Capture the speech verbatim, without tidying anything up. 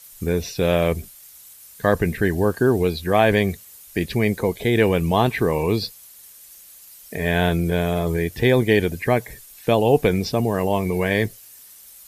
This uh, carpentry worker was driving between Cokato and Montrose, and uh, the tailgate of the truck fell open somewhere along the way,